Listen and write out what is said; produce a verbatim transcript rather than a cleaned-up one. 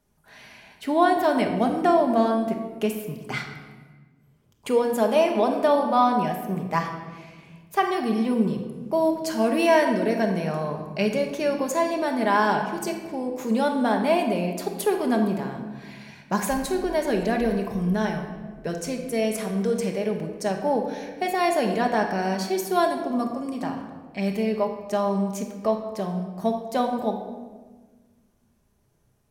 조원선의 원더우먼 듣겠습니다. 조원선의 원더우먼이었습니다. 삼육일육 님, 꼭 절 위한 노래 같네요. 애들 키우고 살림하느라 휴직 후 구 년 만에 내일 첫 출근합니다. 막상 출근해서 일하려니 겁나요. 며칠째 잠도 제대로 못 자고 회사에서 일하다가 실수하는 꿈만 꿉니다. 애들 걱정, 집 걱정, 걱정, 걱정.